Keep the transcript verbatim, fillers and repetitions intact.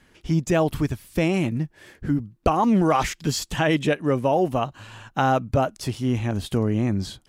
He dealt with a fan who bum rushed the stage at Revolver, uh, but to hear how the story ends,